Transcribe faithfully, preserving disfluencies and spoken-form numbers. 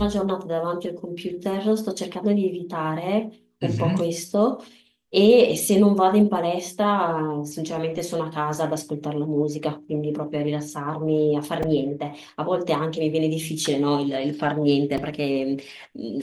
una giornata davanti al computer sto cercando di evitare un po' Mhm. questo e se non vado in palestra, sinceramente sono a casa ad ascoltare la musica, quindi proprio a rilassarmi, a far niente. A volte anche mi viene difficile, no, il, il far niente perché